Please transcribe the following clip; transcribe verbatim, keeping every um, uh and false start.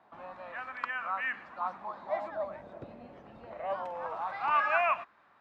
Bene. Bene, bene, bene. Bene. Bravo. Bravo.